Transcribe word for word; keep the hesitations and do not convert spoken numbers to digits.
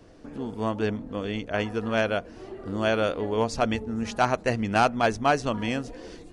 Ainda não era, não era, o orçamento não estava terminado, mas mais ou menos